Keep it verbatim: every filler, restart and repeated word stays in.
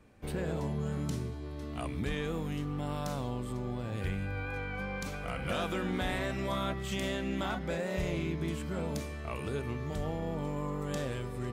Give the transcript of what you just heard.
Tell me, a million miles away, another man watching my babies grow a little more every